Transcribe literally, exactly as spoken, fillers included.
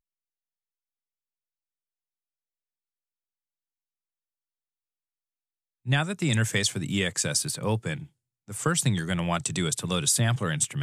Now that the interface for the E X S is open, the first thing you're going to want to do is to load a sampler instrument.